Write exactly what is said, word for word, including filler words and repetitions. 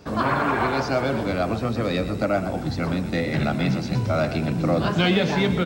Yo quería saber, porque la próxima se va a estarán oficialmente en la mesa, sentada aquí en el trono. No, ella siempre...